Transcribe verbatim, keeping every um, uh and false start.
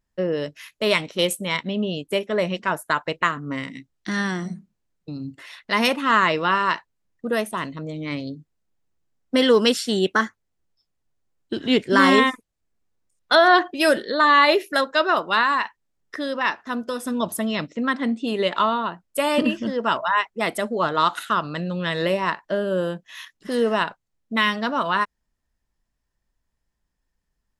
เออแต่อย่างเคสเนี้ยไม่มีเจ๊ก็เลยให้เก่าสตาฟไปตามมาอ่าอืมแล้วให้ทายว่าผู้โดยสารทำยังไงไม่รู้ไม่ชี้ปะหยุดไลมาฟ์เออหยุดไลฟ์แล้วก็แบบว่าคือแบบทำตัวสงบเสงี่ยมขึ้นมาทันทีเลยอ้อเจ้นี่คือแบบว่าอยากจะหัวเราะขำมันตรงนั้นเลยอ่ะเออคือแบบนางก็บอกว่า